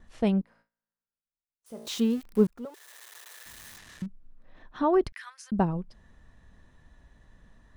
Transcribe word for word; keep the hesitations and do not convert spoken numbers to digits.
Think, said she with gloom, how it comes about